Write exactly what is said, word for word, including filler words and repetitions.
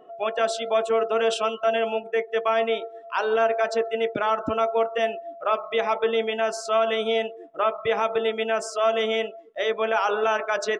পঁচাশি বছর ধরে সন্তানের মুখ দেখতে পায়নি। আল্লাহর কাছে তিনি প্রার্থনা করতেন, রব্বি হাবলি মিনাস সালিহিন, রব্বি হাবলি মিনাস সালিহিন, এই বলে আল্লাহর কাছে